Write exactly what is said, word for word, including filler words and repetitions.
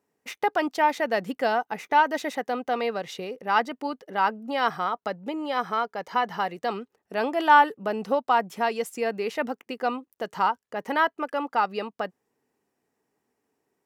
अष्टपञ्चाशदधिक अष्टादशशतं तमे वर्षे राजपूत राज्ञ्याः पद्मिन्याः कथाधारितं रङ्गलाल् बन्द्योपाध्यायस्य देशभक्तिकं तथा कथनात्मकं काव्यं पद्।